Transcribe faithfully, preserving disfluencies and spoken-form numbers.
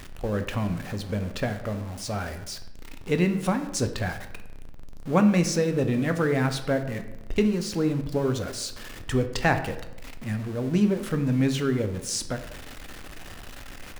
Poor atonement has been attacked on all sides. It invites attack. One may say that in every aspect it piteously implores us to attack it and relieve it from the misery of its specter.